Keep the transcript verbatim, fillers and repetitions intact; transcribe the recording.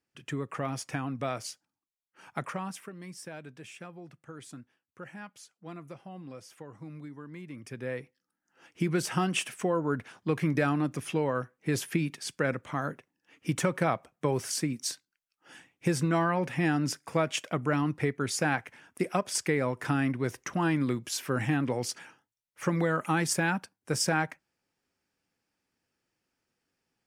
to a crosstown bus. Across from me sat a disheveled person, perhaps one of the homeless for whom we were meeting today. He was hunched forward, looking down at the floor, his feet spread apart. He took up both seats. His gnarled hands clutched a brown paper sack, the upscale kind with twine loops for handles. From where I sat, the sack